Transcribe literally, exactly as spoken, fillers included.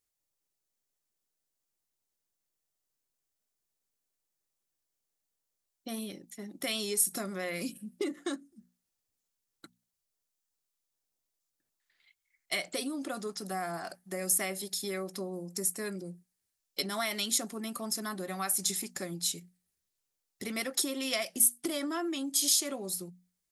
Tem, tem, tem isso também. É, tem um produto da, da Elseve que eu tô testando. Não é nem shampoo nem condicionador, é um acidificante. Primeiro que ele é extremamente cheiroso.